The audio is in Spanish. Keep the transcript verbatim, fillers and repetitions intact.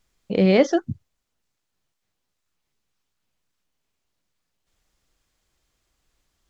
Eso.